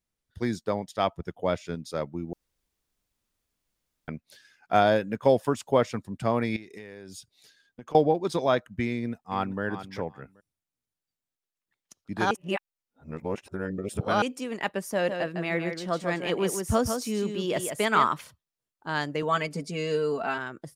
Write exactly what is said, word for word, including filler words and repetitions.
please don't stop with the questions. Uh, we will. Uh, Nicole, first question from Tony is, Nicole, what was it like being on Married with Children? You did. Uh, yeah. I did do an episode of Married with Children. It was supposed to be a spinoff. Um, they wanted to do um,